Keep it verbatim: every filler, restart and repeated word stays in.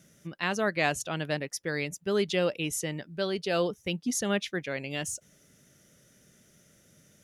as our guest on Event Experience, Billie-Jo Asen. Billie-Jo, thank you so much for joining us.